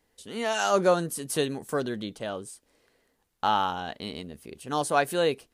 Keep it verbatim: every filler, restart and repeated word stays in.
So, yeah, I'll go into to further details uh, in, in the future. And also, I feel like